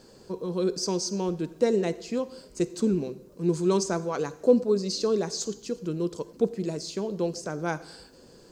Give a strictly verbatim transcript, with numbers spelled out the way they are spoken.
recensement de telle nature, c'est tout le monde. Nous voulons savoir la composition et la structure de notre population, donc ça va